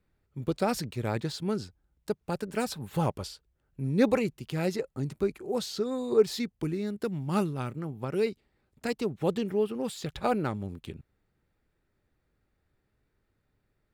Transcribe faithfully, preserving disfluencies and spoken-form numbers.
بہٕ ژاس گٔراجس منٛز تہٕ پتہٕ دراس واپس نیبرٕے تکیاز أنٛدۍ پٔکۍ اوس سٲرسٕے پلین تہٕ مل لارنہٕ ورٲے تتہ وۄدنۍ روزن اوس سیٹھاہ ناممکن۔